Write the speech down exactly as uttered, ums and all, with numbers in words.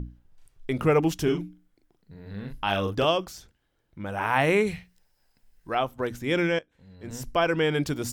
Incredibles two, mm-hmm. Isle of Dogs, Mirai, Ralph Breaks the Internet, mm-hmm. and Spider-Man Into the